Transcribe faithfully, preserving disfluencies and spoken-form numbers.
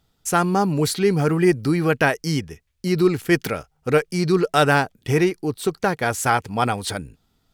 आसाममा मुस्लिमहरूले दुईवटा इद, इद उल फित्र र इद उल अदा धेरै उत्सुकताका साथ मनाउँछन्।